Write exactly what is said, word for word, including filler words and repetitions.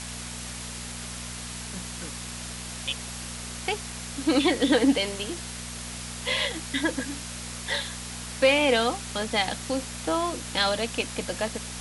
Sí, lo entendí. Pero, o sea, justo ahora que, que tocas